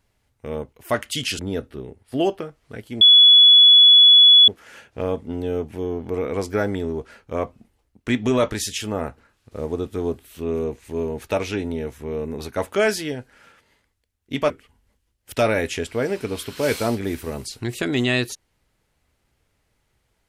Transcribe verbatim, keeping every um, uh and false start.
фактически нет флота, таким разгромил его. Была пресечена вот это вот вторжение в Закавказье. И потом вторая часть войны, когда вступает Англия и Франция. И все меняется.